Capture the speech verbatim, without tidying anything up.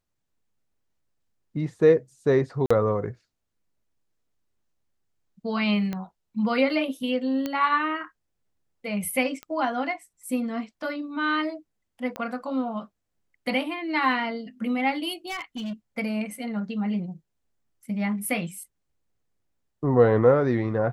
Hice seis jugadores. Bueno, voy a elegir la de seis jugadores. Si no estoy mal, recuerdo como tres en la l- primera línea y tres en la última línea. Serían seis. Bueno, adivinaste.